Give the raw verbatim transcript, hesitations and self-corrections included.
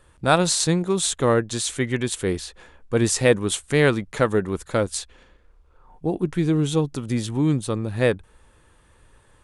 Not a single scar disfigured his face, but his head was fairly covered with cuts. What would be the result of these wounds on the head?